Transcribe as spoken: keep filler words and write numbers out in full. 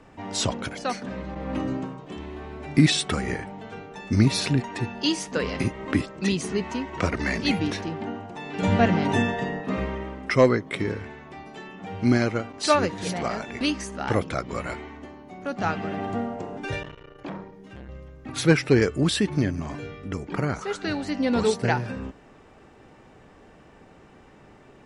Sokrat. Sokrat. Isto je misliti. Isto je i biti. Misliti parmenid. I biti. Parmenid. Čovek je mera Čovek svih je stvari. Svih stvari. Protagora. Protagora. Sve što je usitnjeno do u prah. Sve što je usitnjeno do u prah.